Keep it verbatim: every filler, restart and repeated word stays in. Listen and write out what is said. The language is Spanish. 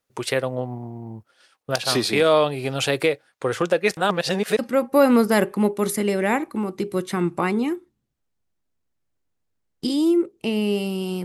puxeron un, unha sanción sí, sí. e que non sei que, pois resulta que nada, me sen diferente. Pero podemos dar como por celebrar, como tipo champaña. Y eh,